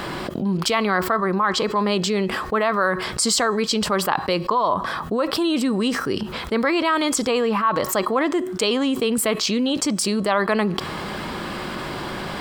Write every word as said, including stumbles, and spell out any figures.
January, February, March, April, May, June, whatever, to start reaching towards that big goal? What can you do weekly? Then break it down into daily habits. Like, what are the daily things that you need to do that are going to